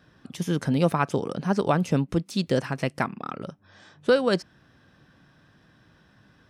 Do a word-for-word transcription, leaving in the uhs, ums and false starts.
就是可能又发作了，他是完全不记得他在干嘛了。所以我也